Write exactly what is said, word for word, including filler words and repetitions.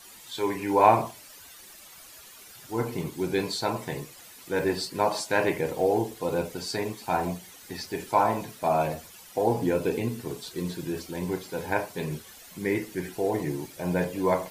So you are working within something that is not static at all, but at the same time is defined by all the other inputs into this language that have been made before you, and that you are